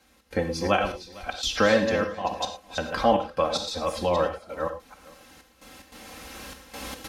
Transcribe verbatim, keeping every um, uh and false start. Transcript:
Pins left as Strand Air popped and Comet bust South Florida Federal.